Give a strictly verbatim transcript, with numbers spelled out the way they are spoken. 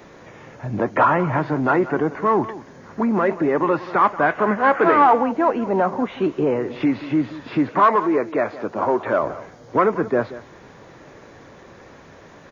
And the guy has a knife at her throat. We might be able to stop that from happening. Oh, we don't even know who she is. She's she's she's probably a guest at the hotel. One of the desk...